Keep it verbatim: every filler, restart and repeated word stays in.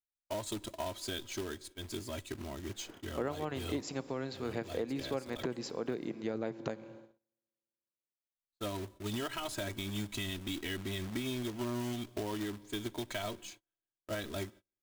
Also to offset your expenses like your mortgage. Your Around one in eight Singaporeans will have at least one mental disorder in their lifetime. So when you're house hacking, you can be Airbnb-ing a room or your physical couch, right? Like